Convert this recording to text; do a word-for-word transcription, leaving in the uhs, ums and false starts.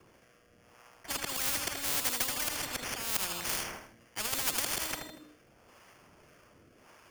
Take away from me the noise of the songs. I will not listen.